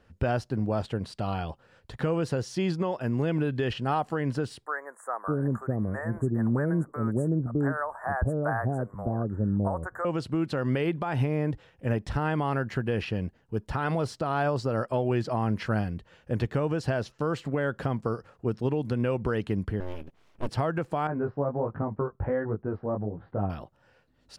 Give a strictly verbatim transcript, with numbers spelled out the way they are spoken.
best in Western style. Tecovas has seasonal and limited edition offerings this spring and summer, spring and including, summer men's, including and women's boots, and women's apparel, boots, hats, apparel, bags, hats, and more. bags, and more. All Tecovas boots are made by hand in a time-honored tradition with timeless styles that are always on trend. And Tecovas has first wear comfort with little to no break-in period. It's hard to find this level of comfort paired with this level of style.